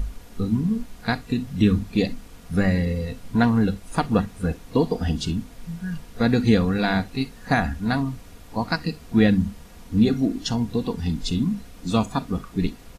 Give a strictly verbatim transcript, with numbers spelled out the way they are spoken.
ứng các cái điều kiện về năng lực pháp luật về tố tụng hành chính, và được hiểu là cái khả năng có các cái quyền nghĩa vụ trong tố tụng hành chính do pháp luật quy định.